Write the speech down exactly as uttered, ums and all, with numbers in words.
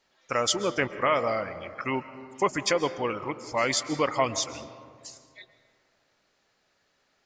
Tras una temporada en el club, fue fichado por el Rot-Weiß Oberhausen.